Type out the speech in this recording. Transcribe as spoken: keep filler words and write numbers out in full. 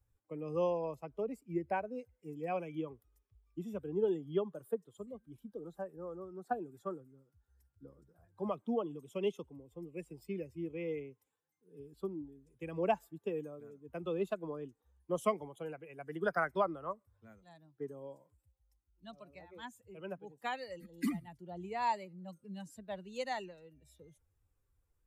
con los dos actores y de tarde eh, le daban al guión. Y ellos aprendieron el guión perfecto. Son dos viejitos que no saben, no, no, no saben lo que son, lo, lo, lo, cómo actúan y lo que son ellos, como son re sensibles, así, re... Eh, son, te enamorás, ¿viste? De, lo, claro. de, de tanto de ella como de él. No son como son en la, en la película, están actuando, ¿no? Claro. claro. Pero... No, porque además eh, buscar la naturalidad, de no, no se perdiera lo, su,